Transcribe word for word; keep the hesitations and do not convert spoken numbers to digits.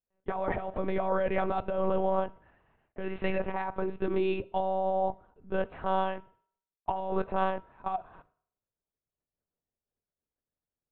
Y'all are helping me already. I'm not the only one. Because these things that happens to me all the time. All the time. Uh,